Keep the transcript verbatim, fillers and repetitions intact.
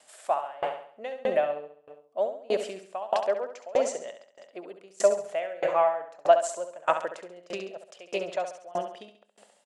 Fine. No, no. Only if you thought there were toys in it. It would be so very hard to let slip an opportunity of taking just one peep.